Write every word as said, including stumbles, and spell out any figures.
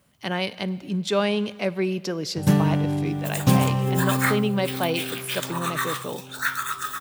and I and enjoying every delicious bite of food that I take, and not cleaning my plate, stopping when I feel full.